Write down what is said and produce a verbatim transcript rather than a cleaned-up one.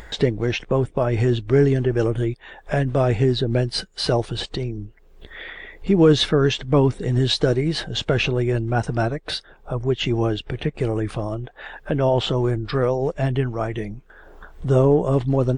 distinguished both by his brilliant ability and by his immense self esteem. He was first both in his studies, especially in mathematics, of which he was particularly fond, and also in drill and in riding. Though of more than